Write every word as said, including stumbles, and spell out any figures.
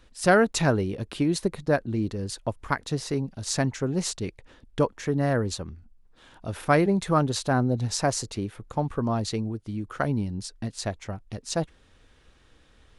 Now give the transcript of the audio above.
Tsereteli accused the cadet leaders of practicing a centralistic doctrinarism, of failing to understand the necessity for compromising with the Ukrainians, et cetera, et cetera.